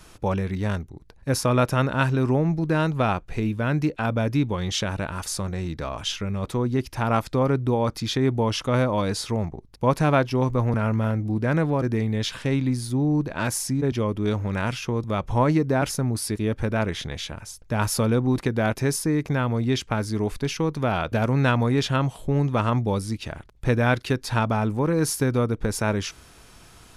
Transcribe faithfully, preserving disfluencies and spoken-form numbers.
بالرین بود. اصالتاً اهل روم بودند و پیوندی ابدی با این شهر افسانه‌ای داشت. رناتو یک طرفدار دو آتیشه باشگاه آس روم بود. با توجه به هنرمند بودن والدینش خیلی زود اسیر جادوی هنر شد و پای درس موسیقی پدرش نشست. ده ساله بود که در تست یک نمایش پذیرفته شد و در اون نمایش هم خوند و هم بازی کرد. پدر که تبلور استعداد پسرش